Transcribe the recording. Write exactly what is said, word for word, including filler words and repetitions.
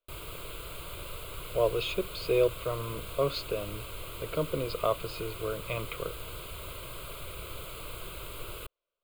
While the ship sailed from Ostend, the company's offices were in Antwerp.